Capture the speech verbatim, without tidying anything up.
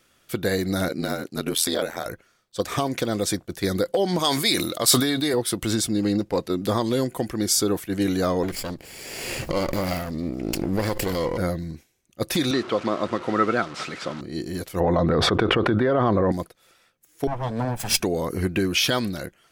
för dig när, när, när du ser det här. Så att han kan ändra sitt beteende om han vill. Alltså det är det också, precis som ni var inne på, att det, det handlar ju om kompromisser och frivilliga och liksom uh, um, vad heter det, um, tillit och att man, att man kommer överens liksom, i, i ett förhållande. Så att jag tror att det är det det handlar om, att få honom att förstå hur du känner.